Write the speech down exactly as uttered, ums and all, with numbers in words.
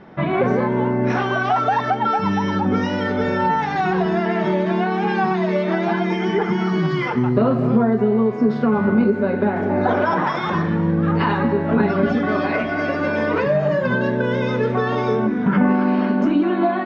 Those words are a little too strong for me to say back. I'm just playing with you, boy.